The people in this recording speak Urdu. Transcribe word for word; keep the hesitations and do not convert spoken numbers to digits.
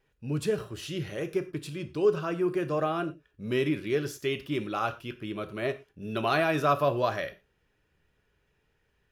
مجھے خوشی ہے کہ پچھلی دو دہائیوں کے دوران میری ریئل اسٹیٹ کی املاک کی قیمت میں نمایاں اضافہ ہوا ہے۔